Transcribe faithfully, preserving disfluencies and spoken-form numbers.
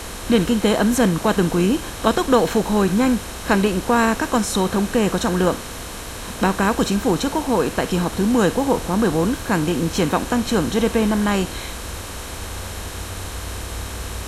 Nền kinh tế ấm dần qua từng quý, có tốc độ phục hồi nhanh, khẳng định qua các con số thống kê có trọng lượng. Báo cáo của Chính phủ trước Quốc hội tại kỳ họp thứ mười Quốc hội khóa mười bốn khẳng định triển vọng tăng trưởng giê đê pê năm nay